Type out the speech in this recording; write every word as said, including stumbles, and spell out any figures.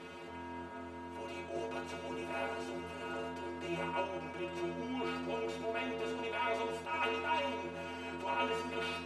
Wo die Oper zum Universum wird und der Augenblick zum Ursprungsmoment des Universums da hinein, wo alles in